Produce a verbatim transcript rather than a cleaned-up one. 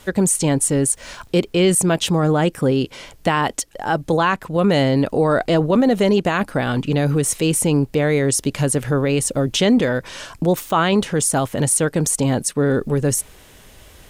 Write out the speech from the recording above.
circumstances, it is much more likely that a Black woman or a woman of any background, you know, who is facing barriers because of her race or gender will find herself in a circumstance where, where those